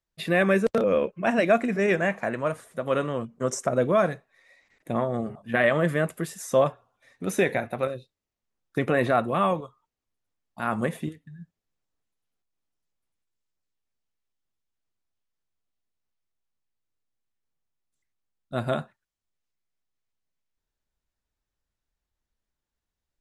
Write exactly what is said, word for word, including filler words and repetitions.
né? Mas o o mais legal é que ele veio, né, cara? Ele mora, tá morando em outro estado agora, então já é um evento por si só. E você, cara, tá plane- tem planejado algo? Ah, mãe fica. Aham.